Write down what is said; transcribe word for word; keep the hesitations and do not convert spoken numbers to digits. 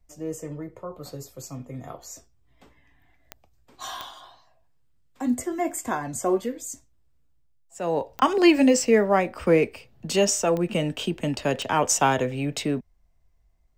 this and repurpose this for something else. Until next time, soldiers. So I'm leaving this here right quick just so we can keep in touch outside of YouTube.